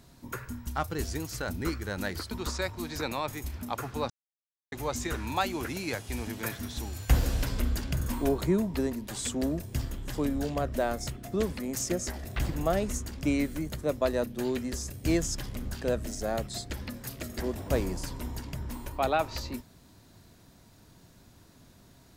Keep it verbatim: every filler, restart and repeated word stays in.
A presença negra na história do século dezenove, a população chegou a ser maioria aqui no Rio Grande do Sul. O Rio Grande do Sul foi uma das províncias que mais teve trabalhadores escravizados de todo o país. Falava-se